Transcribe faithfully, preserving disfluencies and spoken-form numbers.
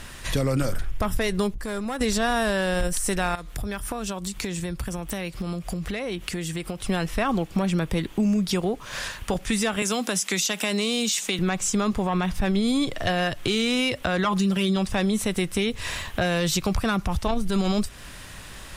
Tu as l'honneur. Parfait. Donc euh, moi déjà, euh, c'est la première fois aujourd'hui que je vais me présenter avec mon nom complet et que je vais continuer à le faire. Donc moi, je m'appelle Oumou Guiro pour plusieurs raisons, parce que chaque année, je fais le maximum pour voir ma famille euh, et euh, lors d'une réunion de famille cet été, euh, j'ai compris l'importance de mon nom de